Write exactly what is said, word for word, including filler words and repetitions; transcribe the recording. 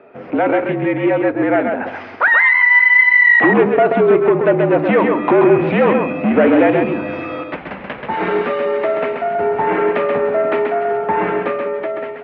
La refinería de Esmeraldas. Un espacio de contaminación, corrupción y bailarinas.